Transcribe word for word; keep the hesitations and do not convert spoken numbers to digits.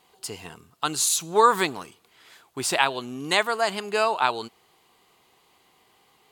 to him. Unswervingly, we say, I will never let him go. I will